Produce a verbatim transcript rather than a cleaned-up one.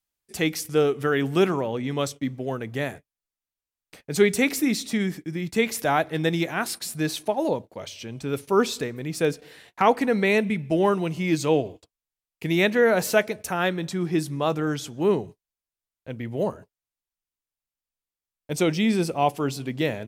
takes the very literal, you must be born again. And so he takes these two, he takes that, and then he asks this follow-up question to the first statement. He says, how can a man be born when he is old? Can he enter a second time into his mother's womb and be born? And so Jesus offers it again.